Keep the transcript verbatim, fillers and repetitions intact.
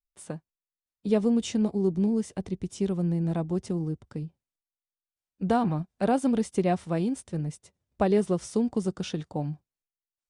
Я вымученно улыбнулась отрепетированной на работе улыбкой. Дама, разом растеряв воинственность, полезла в сумку за кошельком.